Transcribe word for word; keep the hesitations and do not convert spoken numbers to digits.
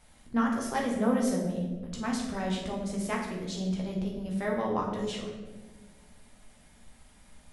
Not the slightest notice of me, but to my surprise she told Missus Saxby that she intended taking a farewell walk to the shore.